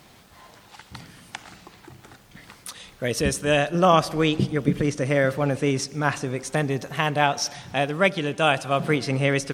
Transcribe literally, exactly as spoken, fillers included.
Great. So it's the last week, you'll be pleased to hear, of one of these massive extended handouts. Uh, the regular diet of our preaching here is to